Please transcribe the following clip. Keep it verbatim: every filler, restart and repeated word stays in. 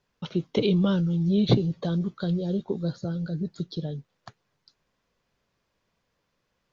bafite impano nyinshi zitandukanye ariko ugasanga zipfukiranye